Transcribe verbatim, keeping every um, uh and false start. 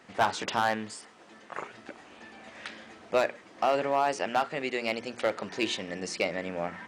faster times. But otherwise, I'm not going to be doing anything for a completion in this game anymore.